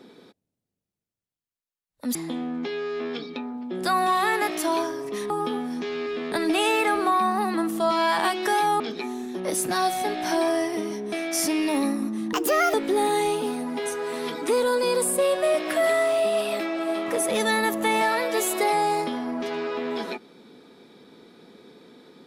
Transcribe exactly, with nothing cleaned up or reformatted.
I'm don't wanna talk. I need a moment before I go. It's nothing personal. I draw the blinds. They don't need to see me cry, 'cause even if they understand,